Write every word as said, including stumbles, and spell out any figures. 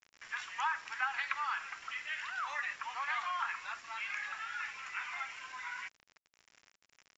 Just run without hanging on. Don't hang on. That's what I'm doing.